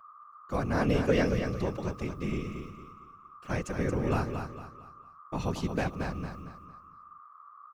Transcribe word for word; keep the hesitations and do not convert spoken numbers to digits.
ก่อนหน้านี้ก็ยังยังตัวปกติดีใครจะไปรู้ล่ะว่าเขาคิดแบบนั้น